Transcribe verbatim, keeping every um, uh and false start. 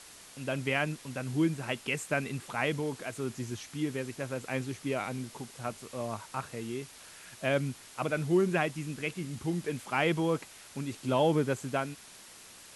Und dann werden, und dann holen sie halt gestern in Freiburg, also dieses Spiel, wer sich das als Einzelspieler angeguckt hat, oh, ach herrje. Ähm, aber dann holen sie halt diesen dreckigen Punkt in Freiburg und ich glaube, dass sie dann